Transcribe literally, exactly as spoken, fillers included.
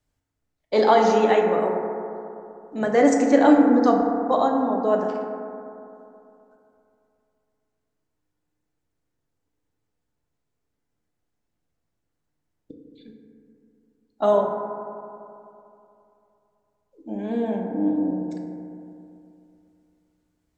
الاي جي، ايوه اه. مدارس كتير قوي مطبقه الموضوع ده. اه. أمم، أمم.